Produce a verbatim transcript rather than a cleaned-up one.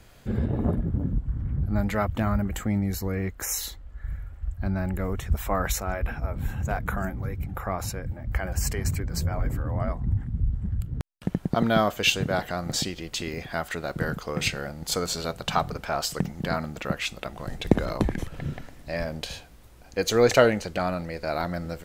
and then drop down in between these lakes, and then go to the far side of that current lake and cross it, and it kind of stays through this valley for a while. I'm now officially back on the C D T after that bear closure, and so this is at the top of the pass looking down in the direction that I'm going to go. And it's really starting to dawn on me that I'm in the